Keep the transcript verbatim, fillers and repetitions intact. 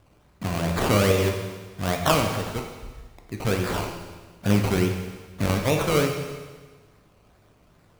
so uh, I'm interested because I need to, you know, also